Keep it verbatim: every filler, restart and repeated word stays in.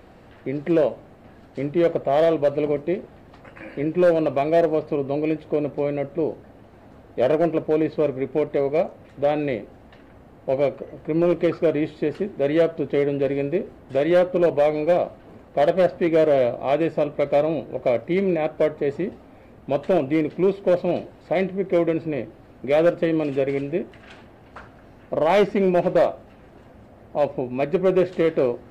ఇంట్లో ఇంటి యొక్క తాళాలు బద్దలు కొట్టి ఇంట్లో ఉన్న బంగారు వస్తువులు దొంగిలించుకొని పోయినట్లు ఎర్రగుంట్ల పోలీసు వారికి రిపోర్ట్ ఇవ్వగా దాన్ని ఒక క్రిమినల్ కేసుగా రిజిస్టర్ చేసి దర్యాప్తు చేయడం జరిగింది. దర్యాప్తులో భాగంగా కడప ఎస్పీ గారి ఆదేశాల ప్రకారం ఒక టీంని ఏర్పాటు చేసి మొత్తం దీని క్లూస్ కోసం సైంటిఫిక్ ఎవిడెన్స్ని గ్యాదర్ చేయమని జరిగింది. Roy Singh మొహదా of Madhya Pradesh state